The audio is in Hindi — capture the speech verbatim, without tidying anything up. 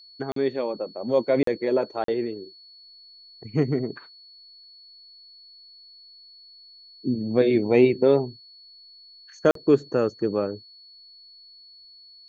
हमेशा होता था, वो कभी अकेला था ही नहीं। वही वही तो, सब कुछ था उसके पास।